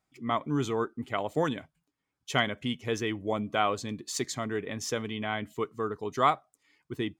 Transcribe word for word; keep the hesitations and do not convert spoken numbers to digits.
mountain resort in California. China Peak has a one thousand six hundred seventy-nine foot vertical drop with a